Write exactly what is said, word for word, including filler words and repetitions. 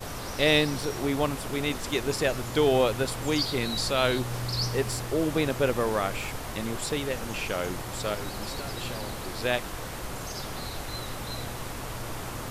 and we wanted to, we needed to get this out the door this weekend, so it's all been a bit of a rush, and you'll see that in the show. So we start the show off with Zach.